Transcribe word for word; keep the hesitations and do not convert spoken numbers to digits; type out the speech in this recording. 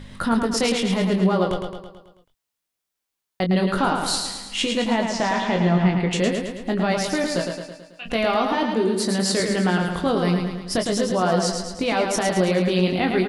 Compensation had been well up. Had no cuffs. She that had sat had no handkerchief, and vice versa. They all had boots and a certain amount of clothing, such as it was, the outside layer being in every